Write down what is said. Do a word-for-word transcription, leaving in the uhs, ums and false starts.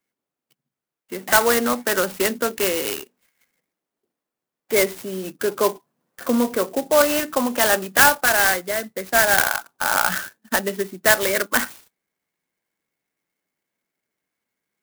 sí está bueno, pero siento que, que sí, que, como que ocupo ir como que a la mitad para ya empezar a, a, a necesitar leer más.